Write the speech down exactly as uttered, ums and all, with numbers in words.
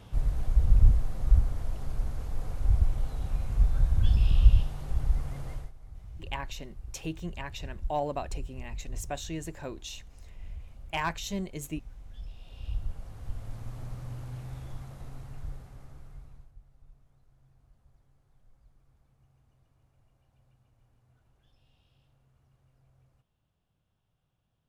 Action, taking action. I'm all about taking action, especially as a coach. Action is the